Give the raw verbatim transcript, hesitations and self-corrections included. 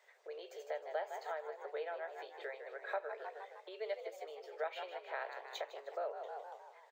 We need to spend less time with the weight on our feet during the recovery, even if this means rushing the cat and checking the boat.